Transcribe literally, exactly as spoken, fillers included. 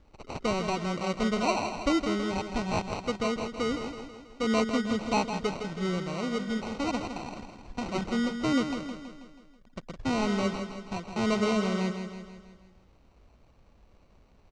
Sir Bedman opened the door, thinking that perhaps the ghost too, the making himself disagreeable would be satisfied, wanting the furniture. And was unavailable.